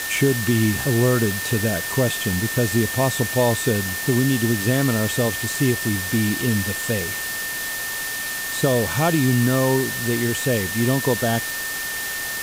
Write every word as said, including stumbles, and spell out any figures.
should be alerted to that question, because the Apostle Paul said that we need to examine ourselves to see if we be in the faith. So how do you know that you're saved? You don't go back